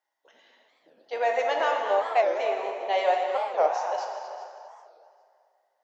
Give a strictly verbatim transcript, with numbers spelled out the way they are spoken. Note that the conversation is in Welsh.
Dyw e ddim yn amlwg heb ddiw neu oedd pwrpas ysbrydoli.